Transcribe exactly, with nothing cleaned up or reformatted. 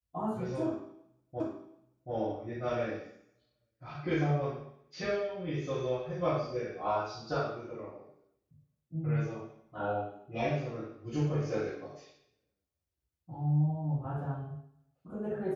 아, 진짜? 그래서 어, 어, 옛날에 학교에서 한번 체험이 있어서 해봤는데 아 진짜 안 되더라고. 음. 그래서 아, 어, 여행사는 무조건 있어야 될 것 같아. 어, 맞아. 근데 그게